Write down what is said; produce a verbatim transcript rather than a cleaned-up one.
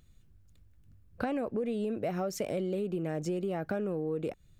Kano ɓuri yimɓe Hausa en leydi Najeriya. Kano wodi